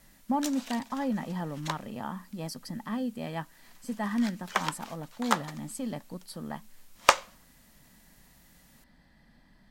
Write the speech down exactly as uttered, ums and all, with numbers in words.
Mä oon nimittäin aina ihaillut Mariaa, Jeesuksen äitiä, ja sitä hänen tapansa olla kuuliainen sille kutsulle,